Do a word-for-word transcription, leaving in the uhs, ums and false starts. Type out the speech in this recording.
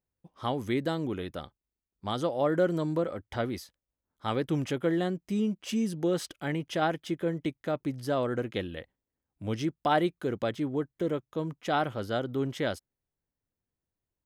हांव वेदांग उलयतां. म्हाजो ऑर्डर नंबर अठ्ठावीस. हांवें तुमचेकडल्यान तीन चीज बर्स्ट आनी चार चिकन टिक्का पिझ्झा ऑर्डर केल्ले. म्हजी पारीक करपाची वट्ट रक्कम चार हजार दोनशें आसा.